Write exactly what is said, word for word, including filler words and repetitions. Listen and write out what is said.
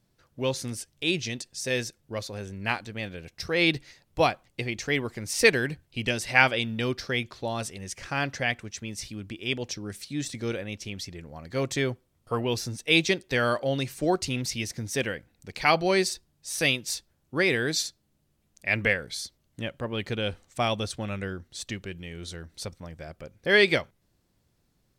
Wilson's agent says Russell has not demanded a trade, but if a trade were considered, he does have a no-trade clause in his contract, which means he would be able to refuse to go to any teams he didn't want to go to. Per Wilson's agent, there are only four teams he is considering: the Cowboys, Saints, Raiders, and Bears. Yeah, probably could have filed this one under stupid news or something like that, but there you go.